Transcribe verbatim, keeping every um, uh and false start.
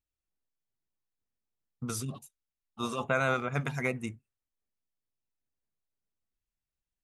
بالظبط. بالظبط انا بحب الحاجات دي.